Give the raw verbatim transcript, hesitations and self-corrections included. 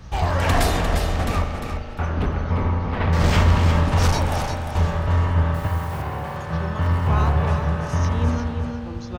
Uma quadra em cima. Vamos lá.